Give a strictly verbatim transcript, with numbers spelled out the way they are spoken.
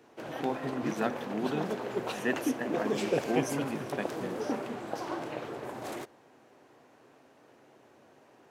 Vorhin gesagt wurde, setzt in einem großen Gefängnis.